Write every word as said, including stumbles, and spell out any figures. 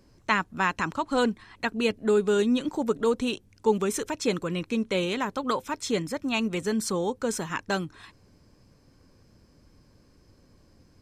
tạp và thảm khốc hơn, đặc biệt đối với những khu vực đô thị, cùng với sự phát triển của nền kinh tế là tốc độ phát triển rất nhanh về dân số, cơ sở hạ tầng.